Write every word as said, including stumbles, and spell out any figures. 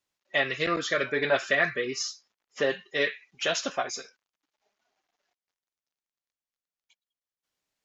and Halo's got a big enough fan base that it justifies it.